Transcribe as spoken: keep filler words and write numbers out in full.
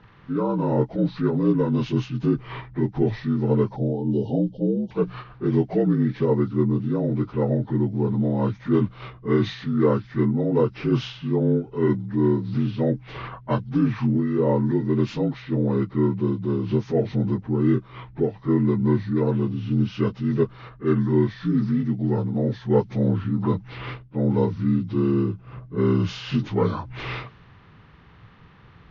Yann a confirmé la nécessité de poursuivre les, les rencontres et de communiquer avec les médias en déclarant que le gouvernement actuel euh, suit actuellement la question euh, de visant à déjouer, à lever les sanctions et que de, des efforts sont déployés pour que les mesures, les initiatives et le suivi du gouvernement soient tangibles dans la vie des euh, citoyens.